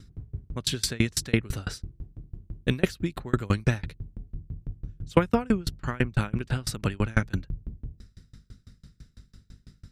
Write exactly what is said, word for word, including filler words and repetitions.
Let's just say it stayed with us. And next week we're going back. So I thought it was prime time to tell somebody what happened.